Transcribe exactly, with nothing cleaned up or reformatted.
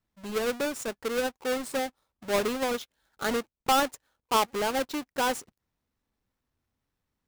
Beardo सक्रिय कोळसो body wash आनी पांच पापलांवाची कास